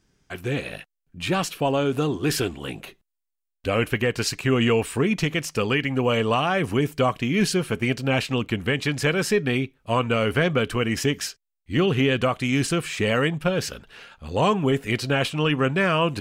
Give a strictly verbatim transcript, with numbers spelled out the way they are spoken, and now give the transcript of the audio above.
There, just follow the Listen link. Don't forget to secure your free tickets to Leading the Way Live with Doctor Youssef at the International Convention Centre, Sydney, on November twenty-sixth. You'll hear Doctor Youssef share in person, along with internationally renowned